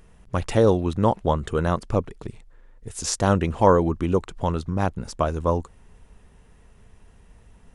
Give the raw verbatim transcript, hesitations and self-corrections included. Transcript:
My tale was not one to announce publicly. Its astounding horror would be looked upon as madness by the vulgar.